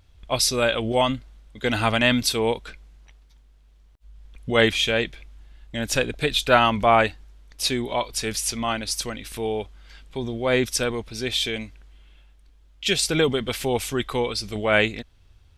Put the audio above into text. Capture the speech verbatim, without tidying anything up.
oscillator one, we're going to have an M-torque wave shape. I'm going to take the pitch down by two octaves to minus twenty-four, pull the wavetable position just a little bit before three quarters of the way.